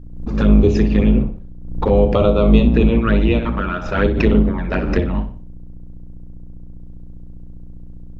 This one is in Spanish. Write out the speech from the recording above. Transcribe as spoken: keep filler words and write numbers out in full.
de ese género, como para también tener una guía para saber qué recomendarte, ¿no?